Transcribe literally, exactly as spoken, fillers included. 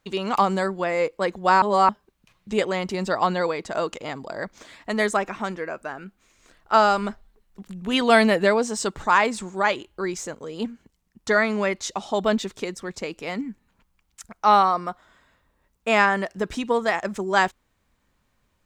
leaving on their way, like while uh, the Atlanteans are on their way to Oak Ambler, and there's like a hundred of them. Um, we learned that there was a surprise rite recently, during which a whole bunch of kids were taken. Um, and the people that have left